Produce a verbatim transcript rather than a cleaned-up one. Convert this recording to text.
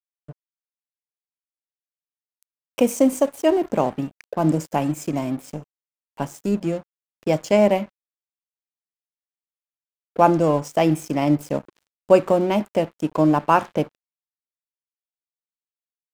Che sensazione provi quando stai in silenzio? Fastidio? Piacere? Quando stai in silenzio puoi connetterti con la parte